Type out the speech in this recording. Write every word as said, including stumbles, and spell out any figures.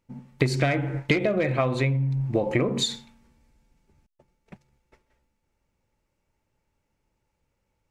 describe data warehousing workloads.